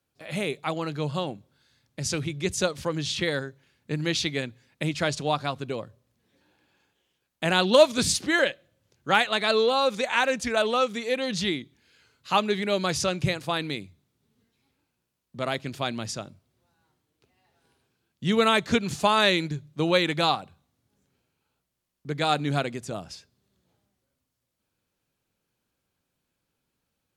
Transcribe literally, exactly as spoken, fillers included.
hey, I want to go home. And so he gets up from his chair in Michigan and he tries to walk out the door. And I love the spirit, right? Like I love the attitude. I love the energy. How many of you know my son can't find me? But I can find my son. You and I couldn't find the way to God. But God knew how to get to us.